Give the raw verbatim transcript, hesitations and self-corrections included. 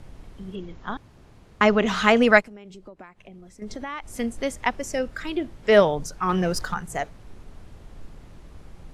eating enough. I would highly recommend you go back and listen to that, since this episode kind of builds on those concepts.